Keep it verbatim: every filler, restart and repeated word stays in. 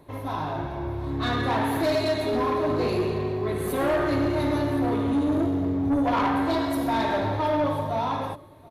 Five. And that sayeth not away, reserved in heaven for you who are kept by the power of God